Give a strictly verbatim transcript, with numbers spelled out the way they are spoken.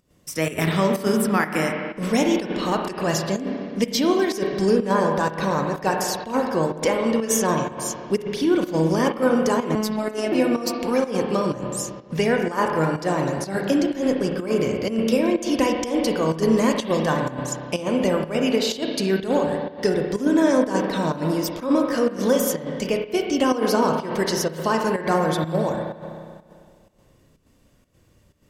Stay at Whole Foods Market. Ready to pop the question? The jewelers at Blue Nile dot com have got sparkle down to a science, with beautiful lab-grown diamonds worthy of your most brilliant moments. Their lab-grown diamonds are independently graded and guaranteed identical to natural diamonds, and they're ready to ship to your door. Go to Blue Nile dot com and use promo code LISTEN to get fifty dollars off your purchase of five hundred dollars or more.